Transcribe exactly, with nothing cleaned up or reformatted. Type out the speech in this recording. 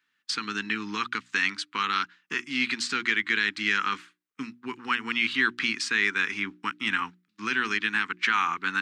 some of the new look of things, but uh, it, you can still get a good idea of when when you hear Pete say that he, you know, literally didn't have a job, and then